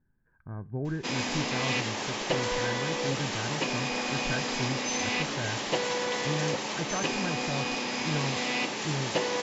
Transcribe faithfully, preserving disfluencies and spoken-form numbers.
uh, voted in the two thousand sixteen primary for the Donald Trump protect Trump at the fact. And I thought to myself, you know, you know,